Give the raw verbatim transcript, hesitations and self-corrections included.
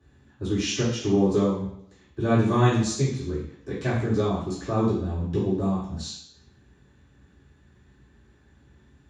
As we stretched towards home, but I divined instinctively that Catherine's heart was clouded now in double darkness.